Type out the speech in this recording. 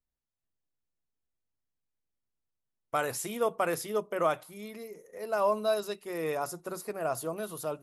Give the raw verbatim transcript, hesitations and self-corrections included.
Parecido, parecido, pero aquí eh, la onda es de que hace tres generaciones, o sea,